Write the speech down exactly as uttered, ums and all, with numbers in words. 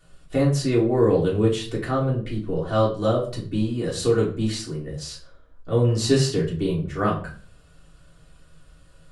Fancy a world in which the common people held love to be a sort of beastliness, own sister to being drunk.